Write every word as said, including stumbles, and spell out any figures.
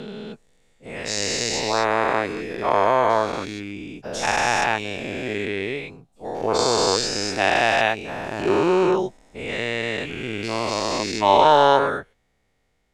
attacking for setting you in the bar.